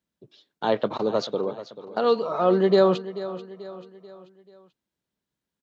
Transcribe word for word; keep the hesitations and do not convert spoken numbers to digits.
আর একটা ভালো কাজ করবা। আর already already already already already